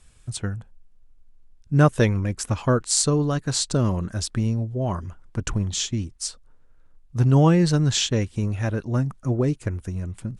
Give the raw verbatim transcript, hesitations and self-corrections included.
answered. Nothing makes the heart so like a stone as being warm between sheets. The noise and the shaking had at length awakened the infant,